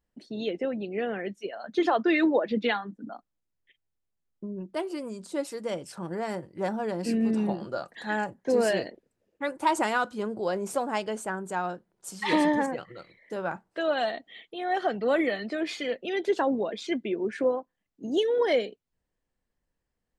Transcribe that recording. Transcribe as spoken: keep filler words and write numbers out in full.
题也就迎刃而解了，至少对于我是这样子的。嗯，但是你确实得承认人和人是不同的，嗯、他就是他他想要苹果，你送他一个香蕉其实也是不行的对吧？对，因为很多人就是因为至少我是比如说因为